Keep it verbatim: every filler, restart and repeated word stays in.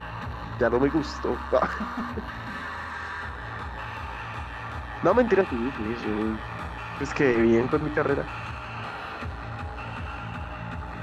Ya no me gustó. No, mentira, sí, sí, sí. Es que bien con mi carrera.